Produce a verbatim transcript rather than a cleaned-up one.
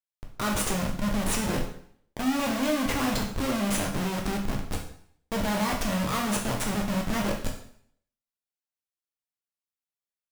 obstinate and conceited, and he had really tried to pull himself a little deeper, but by that time all his thoughts had become habit.